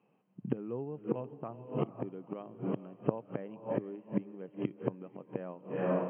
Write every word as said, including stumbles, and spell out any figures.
The lower floor sunk into the ground, and I saw panicked tourists being rescued from the hotel.